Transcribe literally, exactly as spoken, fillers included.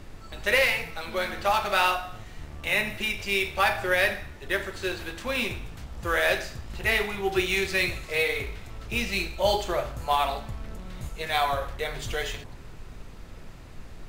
And today I'm going to talk about N P T pipe thread, the differences between threads. Today we will be using a Easy Ultra model in our demonstration.